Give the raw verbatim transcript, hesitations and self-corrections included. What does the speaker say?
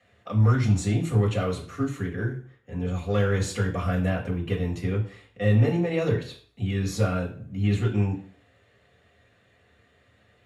Emergency, for which I was a proofreader, and there's a hilarious story behind that that we get into, and many, many others. He is uh, he has written